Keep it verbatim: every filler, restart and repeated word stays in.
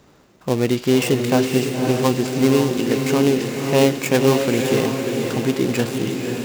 For medication classes involve the slimming, electronics, hair, travel, furniture and computer industries.